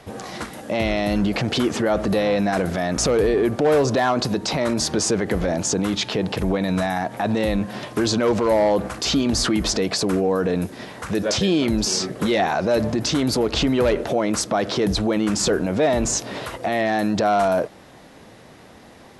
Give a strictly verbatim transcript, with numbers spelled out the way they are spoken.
and you compete throughout the day in that event. So it, it boils down to the ten specific events, and each kid could win in that. And then there's an overall team sweepstakes award, and the teams, yeah, the, the teams will accumulate points by kids winning certain events, and uh,